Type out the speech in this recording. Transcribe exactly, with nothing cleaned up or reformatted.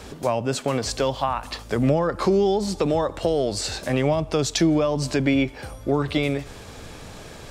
while this one is still hot. The more it cools, the more it pulls, and you want those two welds to be working